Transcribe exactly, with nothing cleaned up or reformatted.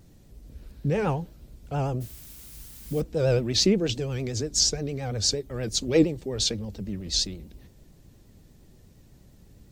Now, um, what the receiver's doing is it's sending out a, or it's waiting for a signal to be received.